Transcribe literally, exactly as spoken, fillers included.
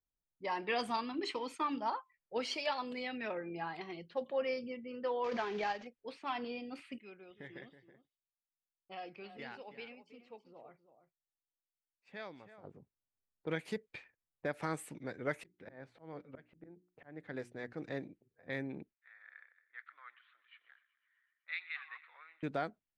Yani biraz anlamış olsam da o şeyi anlayamıyorum yani. Hani top oraya girdiğinde oradan gelecek. O sahneyi nasıl görüyorsunuz? Ee, gözünüzü Ya o benim için çok zor. şey olması lazım. Rakip defans rakip e, son rakibin kendi kalesine yakın en en yakın oyuncusunu düşün yani. En gerideki oyuncudan